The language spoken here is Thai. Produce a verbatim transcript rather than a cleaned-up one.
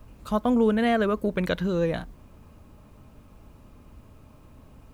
เขาต้องรู้แน่ๆเลยว่ากูเป็นกระเทยอ่ะ